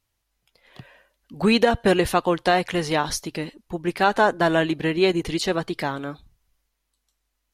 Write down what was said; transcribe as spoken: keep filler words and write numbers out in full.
Guida per le facoltà ecclesiastiche", pubblicata dalla Libreria Editrice Vaticana.